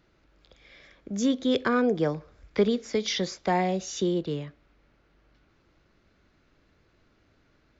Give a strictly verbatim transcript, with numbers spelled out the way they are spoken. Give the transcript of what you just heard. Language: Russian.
дикий ангел тридцать шестая серия